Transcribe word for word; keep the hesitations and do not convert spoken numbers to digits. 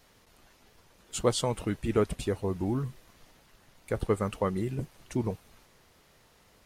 soixante rue Pilote Pierre Reboul, quatre-vingt-trois mille Toulon